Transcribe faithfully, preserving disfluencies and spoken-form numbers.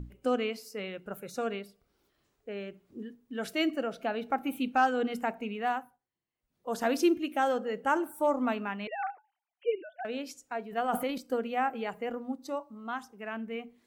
directores, eh, profesores, eh, los centros que habéis participado en esta actividad, os habéis implicado de tal forma y manera que os habéis ayudado a hacer historia y a hacer mucho más grande